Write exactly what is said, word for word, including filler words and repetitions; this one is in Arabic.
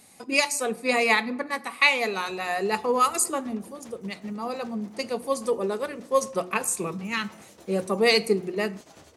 بيحصل فيها يعني بنتحايل على، لا هو اصلا الفستق يعني ما ولا منتجه فستق ولا غير الفستق اصلا يعني. هي طبيعه البلاد